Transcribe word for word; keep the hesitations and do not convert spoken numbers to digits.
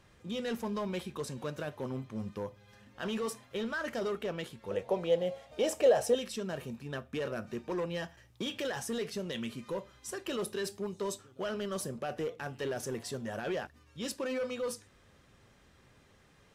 y en el fondo México se encuentra con un punto. Amigos, el marcador que a México le conviene es que la selección argentina pierda ante Polonia y que la selección de México saque los tres puntos o al menos empate ante la selección de Arabia. Y es por ello, amigos,